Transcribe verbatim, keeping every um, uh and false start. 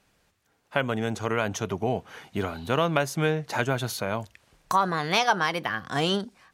할머니는 저를 앉혀두고 이런저런 말씀을 자주 하셨어요. 거만 내가 말이다. 어이?